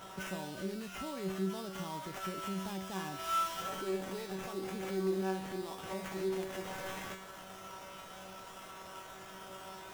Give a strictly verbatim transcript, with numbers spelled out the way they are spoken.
in the notoriously volatile district of Baghdad. We're, we're the funky American lot,